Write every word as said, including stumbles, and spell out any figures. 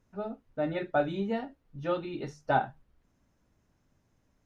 Daniel Padilla, Jody Starr.